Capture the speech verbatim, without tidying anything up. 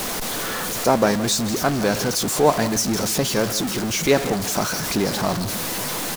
Dabei müssen die Anwärter zuvor eines ihrer Fächer zu ihrem Schwerpunktfach erklärt haben.